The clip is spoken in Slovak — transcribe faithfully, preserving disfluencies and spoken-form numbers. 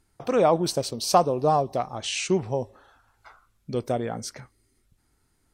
prvého augusta som sadol do auta a šup ho do Talianska.